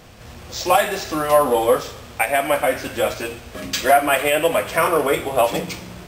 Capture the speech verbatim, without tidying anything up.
Slide this through our rollers. I have my heights adjusted. Grab my handle, my counterweight will help me.